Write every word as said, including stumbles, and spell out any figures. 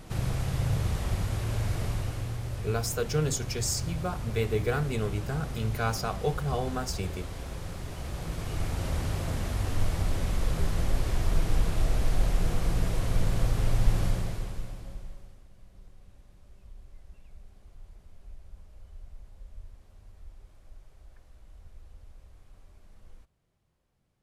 La stagione successiva vede grandi novità in casa Oklahoma City.